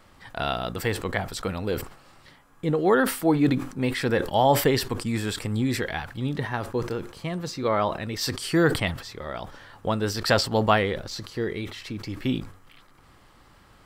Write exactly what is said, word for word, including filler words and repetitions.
uh, the Facebook app is going to live. In order for you to make sure that all Facebook users can use your app, you need to have both a Canvas U R L and a secure Canvas U R L, one that's accessible by a secure H T T P.